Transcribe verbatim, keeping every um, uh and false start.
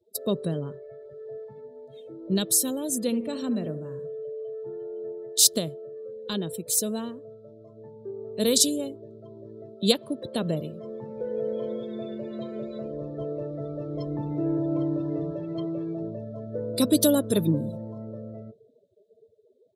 Z popela. Napsala Zdenka Hammerová. Čte Anna Fixová. Režie Jakub Tabery. Kapitola první.